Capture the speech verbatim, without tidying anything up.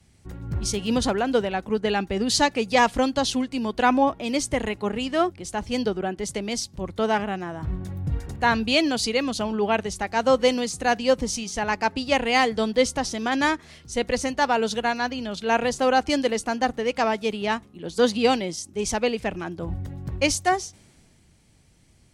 Y seguimos hablando de la Cruz de Lampedusa, que ya afronta su último tramo en este recorrido que está haciendo durante este mes por toda Granada. También nos iremos a un lugar destacado de nuestra diócesis, a la Capilla Real, donde esta semana se presentaba a los granadinos la restauración del estandarte de caballería y los dos guiones de Isabel y Fernando. Estas